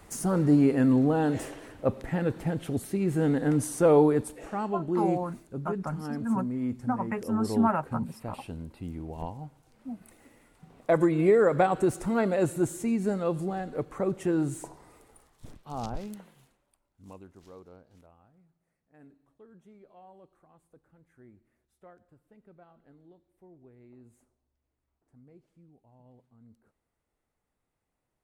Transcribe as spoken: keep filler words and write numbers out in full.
Sunday in Lent, a penitential season, and so it's probably a good time for me to make a little confession to you all. Every year about this time, as the season of Lent approaches, I, Mother Dorota and I, and clergy all across the country start to think about and look for ways to make you all uncomfortable.